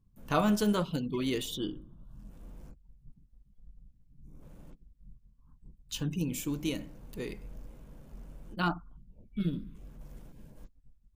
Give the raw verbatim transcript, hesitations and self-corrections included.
台湾真的很多夜市，诚品书店，对，那嗯。